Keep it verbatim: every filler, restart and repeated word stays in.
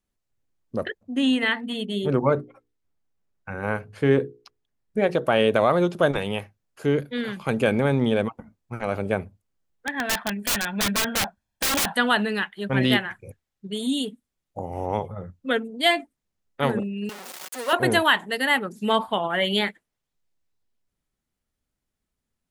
แบบดีนะดีดีไม่รู้ว่าอ่าคือเพื่อจะไปแต่ว่าไม่รู้จะไปไหนไงคืออืมขอนแก่นนี่มันมีอะไรบ้างมหาลัยขอนแก่นมหาลัยขอนแก่นอะเหมือนตอนแบบจังหวัดจังหวัดหนึ่งอะอยู่มันดีขอนแก่นอะดีอ๋อเออเหมือนแยกเหมือนอ้าวถือว่าเป็นจังหวัดอืมเลยก็ได้แบบมอขออะไรเงี้ย